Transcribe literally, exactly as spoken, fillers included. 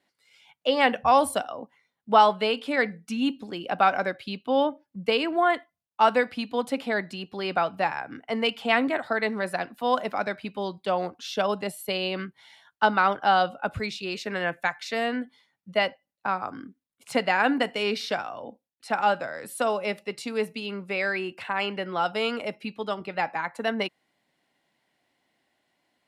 And also, while they care deeply about other people, they want other people to care deeply about them. And they can get hurt and resentful if other people don't show the same amount of appreciation and affection that um, to them that they show to others. So if the two is being very kind and loving, if people don't give that back to them, they